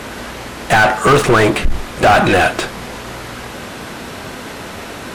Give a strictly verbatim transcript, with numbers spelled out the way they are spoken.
at earthlink dot net.